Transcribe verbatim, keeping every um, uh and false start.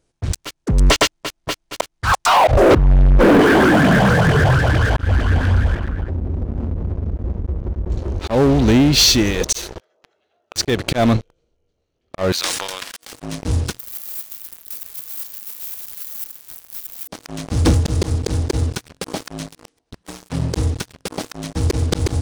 Holy shit. Escape coming. Ari's on board.